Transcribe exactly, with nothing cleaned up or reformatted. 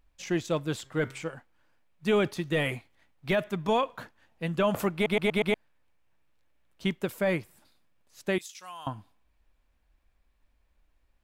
mysteries of the Scripture. Do it today. Get the book, and don't forget, get, get, get. Keep the faith. Stay strong.